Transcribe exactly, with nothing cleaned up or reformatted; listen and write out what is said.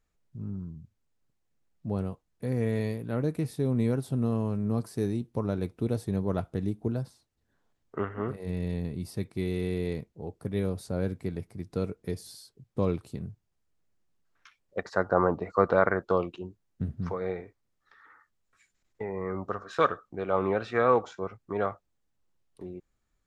Mm, Bueno, eh, la verdad que ese universo no, no accedí por la lectura, sino por las películas. Ujú. Eh, y sé que, o creo saber que el escritor es Tolkien. Exactamente, J R. Tolkien. Ujú. Fue eh, un profesor de la Universidad de Oxford, mira,